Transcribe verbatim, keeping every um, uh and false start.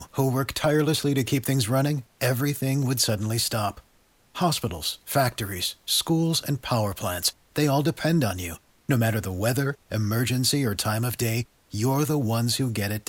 who work tirelessly to keep things running, everything would suddenly stop. Hospitals, factories, schools, and power plants, they all depend on you. No matter the weather, emergency, or time of day, you're the ones who get it done.